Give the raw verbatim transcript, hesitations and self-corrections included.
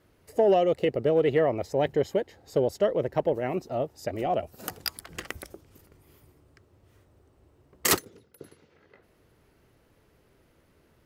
Full auto capability here on the selector switch, so we'll start with a couple rounds of semi-auto.